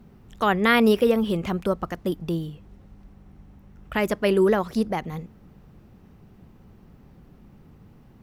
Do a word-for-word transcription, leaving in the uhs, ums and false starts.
ก่อนหน้านี้ก็ยังเห็นทำตัวปกติดีใครจะไปรู้เราคิดแบบนั้น